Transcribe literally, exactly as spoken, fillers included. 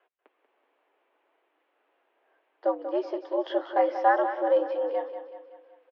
топ десять лучших хайсаров в рейтинге.